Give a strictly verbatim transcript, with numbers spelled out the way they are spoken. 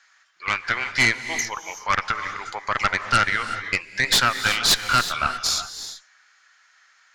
Durante algún tiempo formó parte del grupo parlamentario Entesa dels Catalans.